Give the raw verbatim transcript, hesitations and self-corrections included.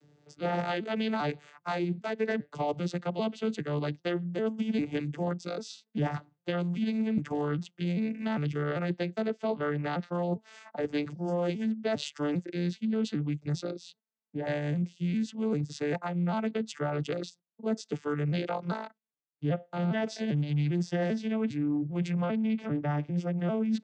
So, I, I mean, I, I, I think I called this a couple episodes ago. Like they're they're leading him towards this. Yeah, they're leading him towards being manager, and I think that it felt very natural. I think Roy, his best strength is he knows his weaknesses, and he's willing to say, "I'm not a good strategist. Let's defer to Nate on that." Yep, and that's it. And Nate even says, "You know, would you would you mind me coming back?" And he's like, "No, he's